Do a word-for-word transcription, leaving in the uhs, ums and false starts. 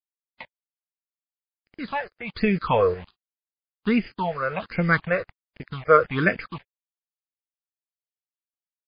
It's actually two coils. These form an electromagnet to convert the electrical